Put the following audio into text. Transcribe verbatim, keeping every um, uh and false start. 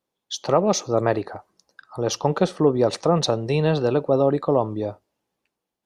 Es troba a Sud-amèrica: a les conques fluvials transandines de l'Equador i Colòmbia.